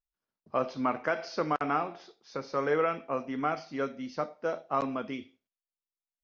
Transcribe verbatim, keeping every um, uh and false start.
Els mercats setmanals se celebren el dimarts i el dissabte al matí.